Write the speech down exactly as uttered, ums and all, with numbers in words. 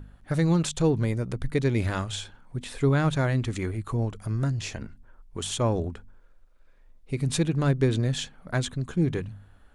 having once told me that the Piccadilly house, which throughout our interview he called a mansion, was sold. He considered my business as concluded,